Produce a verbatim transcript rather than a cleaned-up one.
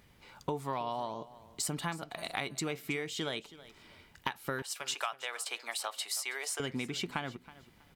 overall, sometimes I, I do I fear she, like, at first when she got there was taking herself too seriously. Like, maybe she kind of